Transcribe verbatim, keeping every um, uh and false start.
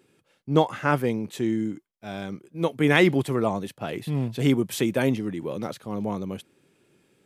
not having to, um, not being able to rely on his pace. Mm. So he would see danger really well, and that's kind of one of the most